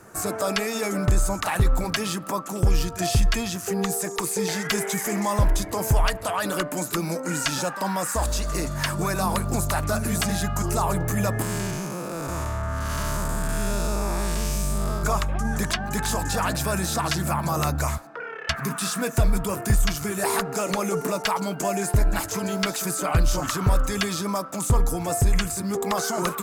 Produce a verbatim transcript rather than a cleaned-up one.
Cette année y'a une descente à les condés. J'ai pas couru, j'étais cheaté, j'ai fini sec au C J D. Si tu fais le malin petit enfoiré, t'auras une réponse de mon Uzi. J'attends ma sortie et ouais la rue on stade à Uzi. J'écoute la rue puis la p***. Dès que, dès que je sors direct j'vais aller charger vers Malaga. Des petits chemins ça me doivent des sous, j'vais les haggar. Moi le placard m'en bat les steaks, Nartouni mec j'fais sur une chambre. J'ai ma télé, j'ai ma console, gros ma cellule c'est mieux que ma chambre.